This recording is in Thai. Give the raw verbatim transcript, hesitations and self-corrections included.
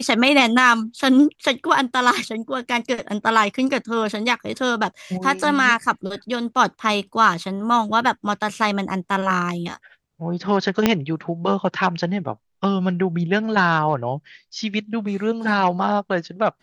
ฉันไม่แนะนำฉันฉันกลัวอันตรายฉันกลัวการเกิดอันตรายขึ้นกับเธอฉันอยากให้เธอแบบอุ้ยถ้าจะมาขับรถยนต์ปลอดภัยกว่าฉันมองว่าแบบมอเตอร์ไซค์มันอันตรายอ่ะโอ้ยเธอฉันก็เห็นยูทูบเบอร์เขาทำฉันเห็นแบบเออมันดูมีเรื่องราวอะเนาะชีวิตดูมีเรื่องราวมากเลยฉันแบบ